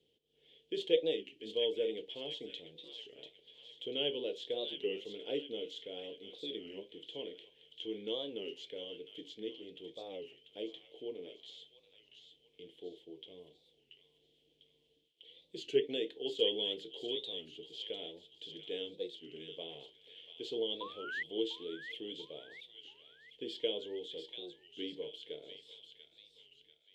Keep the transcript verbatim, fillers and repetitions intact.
This technique involves adding a passing tone to the scale to enable that scale to go from an eight-note scale, including the octave tonic, to a nine-note scale that fits neatly into a bar of eight quarter notes in four four time. This technique also aligns the chord tones of the scale to the downbeats within the bar. This alignment helps voice leads through the bar. These scales are also called bebop scales.